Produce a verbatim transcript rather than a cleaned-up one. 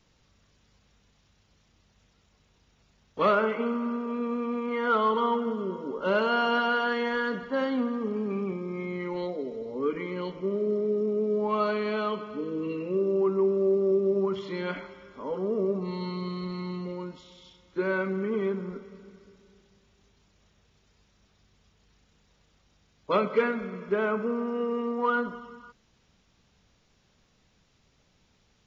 وَإِن يَرَوْا آيَةً يُعْرِضُوا وَيَقُولُوا سِحْرٌ مُّسْتَمِرٌّ وَكَذَّبُوا